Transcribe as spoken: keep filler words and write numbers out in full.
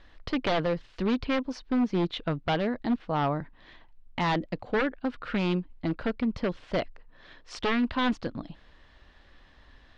together three tablespoons each of butter and flour. Add a quart of cream and cook until thick, stirring constantly.